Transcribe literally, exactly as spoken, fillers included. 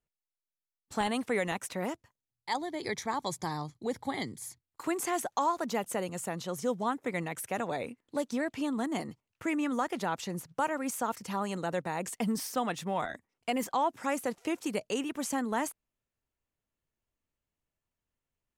Planning for your next trip? Elevate your travel style with Quince. Quince has all the jet-setting essentials you'll want for your next getaway, like European linen, premium luggage options, buttery soft Italian leather bags, and so much more. And is all priced at fifty to eighty percent less